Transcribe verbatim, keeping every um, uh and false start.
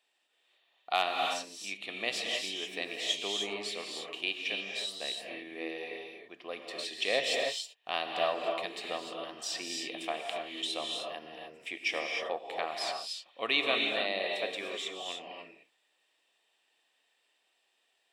And you can message me with any stories or locations that you uh, would like to suggest, and I'll look into them and see if I can use them in, in future podcasts or even uh, videos on